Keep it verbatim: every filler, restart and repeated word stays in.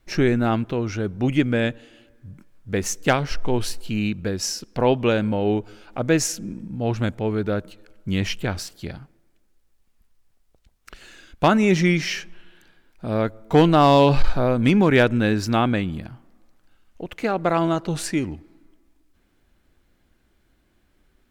Čuje nám to, že budeme bez ťažkostí, bez problémov a bez, môžeme povedať, nešťastia. Pán Ježiš konal mimoriadne znamenia. Odkiaľ bral na to silu?